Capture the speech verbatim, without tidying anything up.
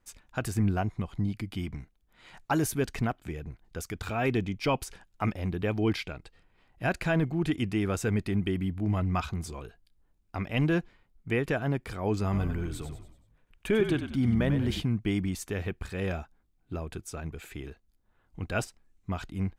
hat es im Land noch nie gegeben. Alles wird knapp werden, das Getreide, die Jobs, am Ende der Wohlstand. Er hat keine gute Idee, was er mit den Babyboomern machen soll. Am Ende wählt er eine grausame Lösung. »Tötet die männlichen Babys der Hebräer«, lautet sein Befehl. Und das macht ihn